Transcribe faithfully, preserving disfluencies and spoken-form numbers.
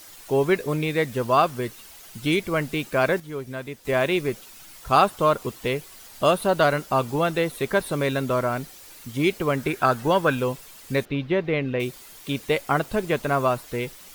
Covid ਉੱਨੀ ਦੇ ਜਵਾਬ ਵਿੱਚ ਜੀ ਟਵੰਟੀ ਕਾਰਜ ਯੋਜਨਾ ਦੀ ਤਿਆਰੀ ਵਿੱਚ ਖਾਸ ਤੌਰ ਉੱਤੇ ਅਸਾਧਾਰਣ ਆਗੂਆਂ ਦੇ ਸਿਖਰ ਸੰਮੇਲਨ ਦੌਰਾਨ ਜੀ ਟਵੰਟੀ ਆਗੂਆਂ ਵੱਲੋਂ ਨਤੀਜੇ ਦੇਣ ਲਈ ਕੀਤੇ ਅਣਥੱਕ ਯਤਨਾਂ ਵਾਸਤੇ